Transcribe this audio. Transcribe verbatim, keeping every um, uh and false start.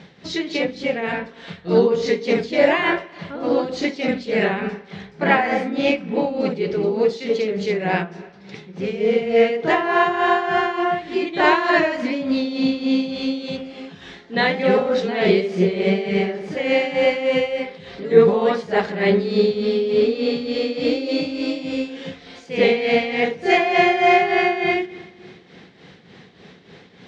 Лучше, чем вчера, лучше, чем вчера, лучше, чем вчера. Праздник будет лучше, чем вчера. Где-то гитара звенит, надежное сердце любовь сохрани. Сердце